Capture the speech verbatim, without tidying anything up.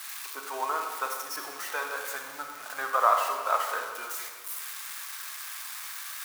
betonen, dass diese Umstände für niemanden eine Überraschung darstellen dürfen.